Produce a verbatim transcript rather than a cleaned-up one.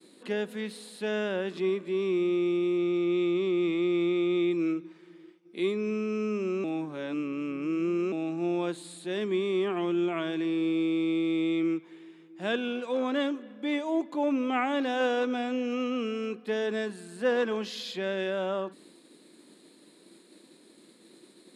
في الساجدين إنه هو السميع العليم هل أنبئكم على من تنزل الشياطين